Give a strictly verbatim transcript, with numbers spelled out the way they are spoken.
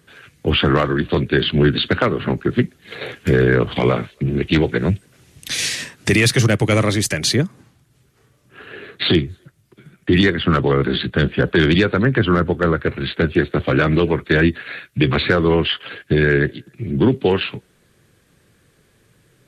observar horizontes muy despejados, aunque, en fin, eh, ojalá me equivoque, ¿no? ¿Diries que és una època de resistència? Sí, diría que es una época de resistencia, pero diría también que es una época en la que la resistencia está fallando porque hay demasiados eh, grupos